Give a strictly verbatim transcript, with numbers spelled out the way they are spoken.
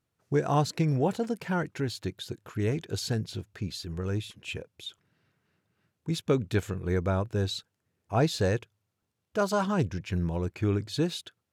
We're asking, what are the characteristics that create a sense of peace in relationships? We spoke differently about this. I said, does a hydrogen molecule exist?